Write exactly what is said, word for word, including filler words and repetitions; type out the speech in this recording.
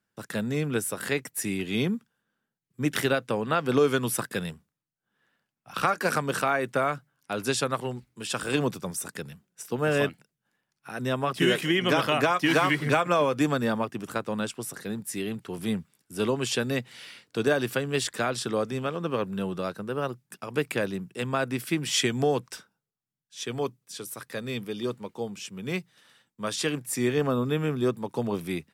שחקנים לשחק צעירים, מתחילת העונה, ולא הבאנו שחקנים. אחר כך המחאה הייתה, על זה שאנחנו משחררים את אותם שחקנים. זאת אומרת, אני אמרתי, גם לאוהדים אני אמרתי בתחילת העונה, יש פה שחקנים צעירים טובים, זה לא משנה, אתה יודע, לפעמים יש קהל של אוהדים, אני לא מדבר על בני יהודה, רק אני מדבר על הרבה קהלים, הם מעדיפים שמות, שמות של שחקנים ולהיות מקום שמיני, מאשר עם צעירים אנונימיים להיות מקום רביעי.